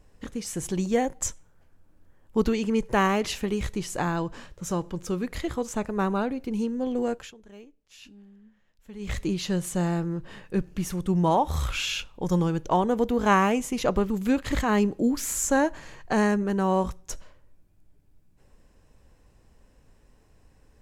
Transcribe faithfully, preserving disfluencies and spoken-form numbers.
Vielleicht ist es ein Lied, wo du irgendwie teilst. Vielleicht ist es auch, dass ab und zu wirklich, oder sagen wir auch mal, Leute in den Himmel schaust und redest. Mm. Vielleicht ist es ähm, etwas, was du machst oder noch jemand anderes, wo du reist, aber du wirklich auch im Aussen ähm, eine Art